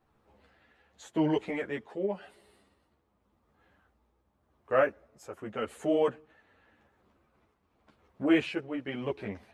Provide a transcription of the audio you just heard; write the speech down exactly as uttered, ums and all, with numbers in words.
Still looking at their core. Great. So if we go forward, where should we be looking